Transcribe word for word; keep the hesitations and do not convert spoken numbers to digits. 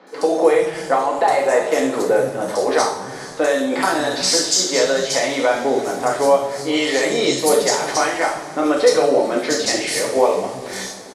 头盔，然后戴在天主的头上。对，你看十七节的前一半部分，他说以仁义做甲穿上。那么这个我们之前学过了吗？